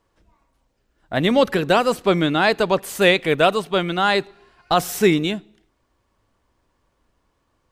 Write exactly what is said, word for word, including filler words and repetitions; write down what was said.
Анимот когда-то вспоминает об отце, когда-то вспоминает о сыне.